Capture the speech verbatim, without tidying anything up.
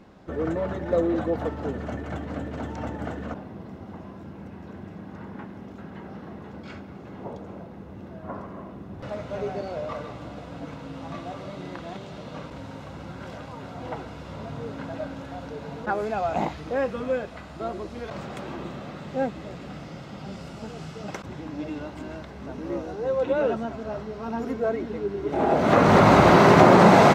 When no need, we'll go for two. Tahu ini apa? Eh, dulu. Dah bukti. Eh. Eh, wadah. Mana hari hari?